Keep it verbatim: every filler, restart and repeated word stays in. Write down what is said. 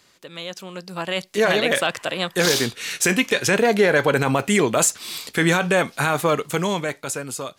Men jag tror att du har rätt i ja, den exakta. Jag vet inte. Sen, tyckte, sen reagerade jag på den här Matildas. För vi hade här för, för någon vecka sedan så